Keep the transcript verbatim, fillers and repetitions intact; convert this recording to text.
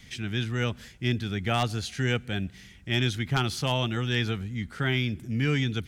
of Israel into the Gaza Strip, and and as we kind of saw in the early days of Ukraine, millions of